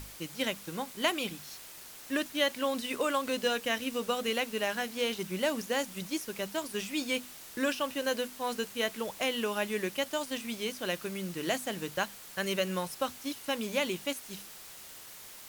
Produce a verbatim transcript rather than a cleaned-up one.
c'est directement la mairie. Le triathlon du Haut-Languedoc arrive au bord des lacs de la Raviège et du Laouzas du dix au quatorze juillet. Le championnat de France de triathlon L aura lieu le quatorze juillet sur la commune de La Salvetat, un événement sportif, familial et festif.